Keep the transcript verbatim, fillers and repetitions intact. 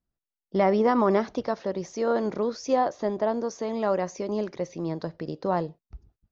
La vida monástica floreció en Rusia centrándose en la oración y el crecimiento espiritual.